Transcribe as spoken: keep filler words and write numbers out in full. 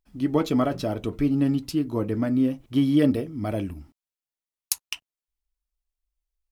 gi boche marachar to piny ne nitie gode manie gi yiende maralum.